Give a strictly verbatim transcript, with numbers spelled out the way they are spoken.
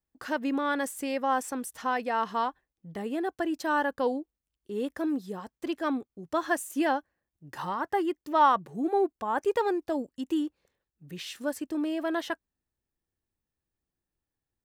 प्रमुखविमानसेवासंस्थायाः डयनपरिचारकौ एकं यात्रिकम् उपहस्य घातयित्वा भूमौ पातितवन्तौ इति विश्वसितुमेव न शक्तम्।